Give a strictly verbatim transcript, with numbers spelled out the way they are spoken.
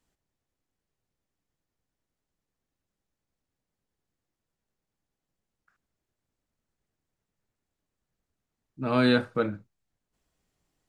No, ya, bueno.